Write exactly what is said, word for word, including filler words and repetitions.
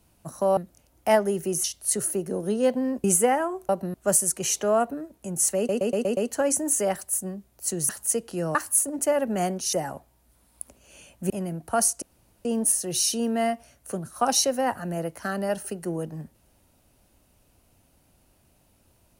haben erlebt, wie sich zu figurieren. Giselle, was ist gestorben in zweitausendsechzehn zu achtzig Jahren. achtzehnter Mensch, wie in einem Postdienstregime von Choshewe Amerikaner Figuren.